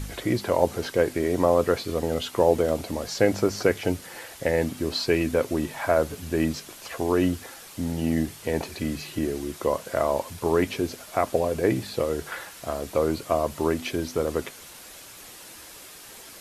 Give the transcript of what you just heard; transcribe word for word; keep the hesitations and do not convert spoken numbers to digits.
keys to obfuscate the email addresses. I'm going to scroll down to my census section, and you'll see that we have these three new entities here. We've got our breaches Apple I D, so uh, those are breaches that have